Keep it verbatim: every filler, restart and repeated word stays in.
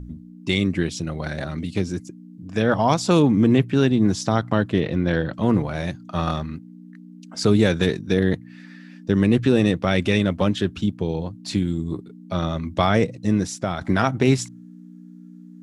dangerous in a way, um, because it's they're also manipulating the stock market in their own way. Um, so yeah, they're they're they're manipulating it by getting a bunch of people to um, buy in the stock, not based